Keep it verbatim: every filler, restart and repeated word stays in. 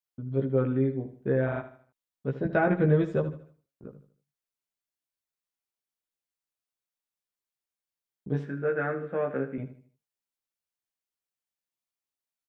البرجر ليج وبتاع. بس انت عارف ان ميسي أفضل. ميسي دلوقتي عنده سبعة وثلاثين.